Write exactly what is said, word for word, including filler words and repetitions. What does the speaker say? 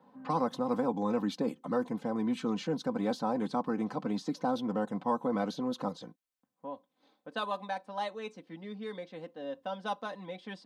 Products not available in every state. American Family Mutual Insurance Company, S I and its operating company, six thousand American Parkway, Madison, Wisconsin. Cool. What's up? Welcome back to Lightweights. If you're new here, make sure to hit the thumbs up button. Make sure to